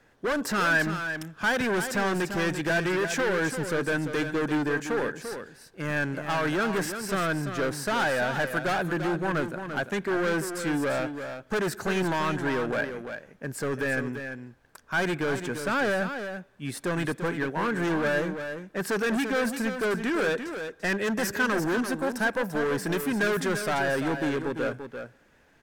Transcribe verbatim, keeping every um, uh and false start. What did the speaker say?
One time, One time Heidi was Heidi telling was the kids, you gotta do your chores, and so then they'd go do their chores. And our youngest son, Josiah, had forgotten to do one of them. I think it was to uh, put his clean laundry away. And so then Heidi goes, Josiah, you still need to put your laundry away. And so then he goes to go do it, and in this kind of whimsical type of voice, and if you know Josiah, you'll be able to